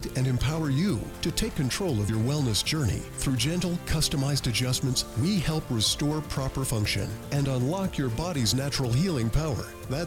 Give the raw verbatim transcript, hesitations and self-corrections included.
and empower you to take control of your wellness journey. Through gentle, customized adjustments, we help restore proper function and unlock your body's natural healing power. That's